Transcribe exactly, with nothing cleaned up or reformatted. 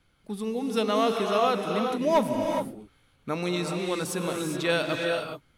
Kuzungumza na wake za watu ni mtu mwovu. Na Mwenyezi Mungu anasema injaa